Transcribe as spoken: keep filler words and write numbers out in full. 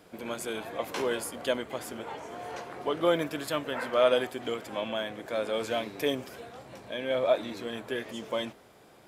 To myself, of course, it can be possible. But going into the championship, I had a little doubt in my mind because I was ranked tenth and we have at least only thirteen points.